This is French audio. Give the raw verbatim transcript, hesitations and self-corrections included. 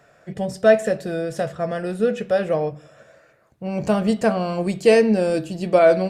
Tu penses pas que ça te, ça fera mal aux autres, je sais pas, genre, on t'invite à un week-end, euh, tu dis bah non,